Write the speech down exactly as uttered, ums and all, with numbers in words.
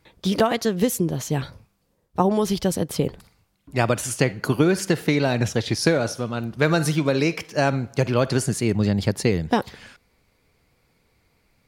Die Leute wissen das ja. Warum muss ich das erzählen? Ja, aber das ist der größte Fehler eines Regisseurs, wenn man, wenn man sich überlegt, ähm, ja, die Leute wissen es eh, muss ich ja nicht erzählen. Ja.